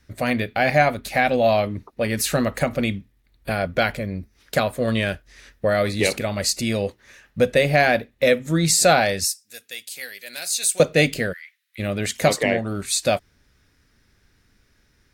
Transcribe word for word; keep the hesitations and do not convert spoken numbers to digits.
find it. I have a catalog, like it's from a company uh, back in California where I always used yep. to get all my steel, but they had every size that they carried. And that's just what they carry. You know, there's custom okay. order stuff.